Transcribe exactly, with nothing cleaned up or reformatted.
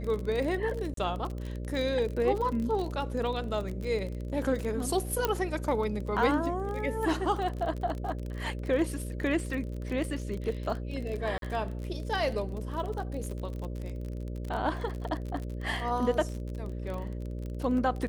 이걸 왜 해먹는지 알아? 그 왜? 토마토가 들어간다는 게 내가 그걸 계속 어? 소스로 생각하고 있는 거야. 왠지 아~ 모르겠어. 그랬을, 그랬을, 그랬을 수 있겠다. 이 내가 약간 피자에 너무 사로잡혀 있었던 것 같아. 아, 아 근데 딱 진짜 웃겨. 정답 듣,